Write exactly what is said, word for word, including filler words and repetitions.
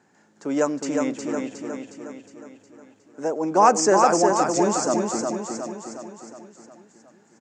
to a young teenager that when God says, I want to do something,